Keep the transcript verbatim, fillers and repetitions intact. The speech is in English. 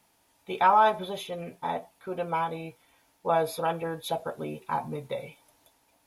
The Allied position at Kudamati was surrendered separately at midday.